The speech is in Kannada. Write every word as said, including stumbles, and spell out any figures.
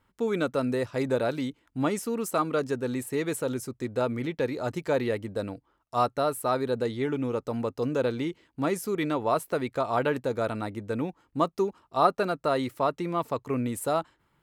ಟಿಪ್ಪುವಿನ ತಂದೆ ಹೈದರ್ ಅಲಿ, ಮೈಸೂರು ಸಾಮ್ರಾಜ್ಯದಲ್ಲಿ ಸೇವೆ ಸಲ್ಲಿಸುತ್ತಿದ್ದ ಮಿಲಿಟರಿ ಅಧಿಕಾರಿಯಾಗಿದ್ದನು, ಆತ ಸಾವಿರದ ಏಳುನೂರ ತೊಂಬತ್ತೊಂದರಲ್ಲಿ ಮೈಸೂರಿನ ವಾಸ್ತವಿಕ ಆಡಳಿತಗಾರನಾಗಿದ್ದನು ಮತ್ತು ಆತನ ತಾಯಿ ಫಾತಿಮಾ ಫಕ್ರುನ್ನೀಸಾ